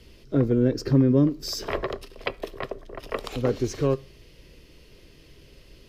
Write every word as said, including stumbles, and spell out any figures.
over the next coming months. I've had this car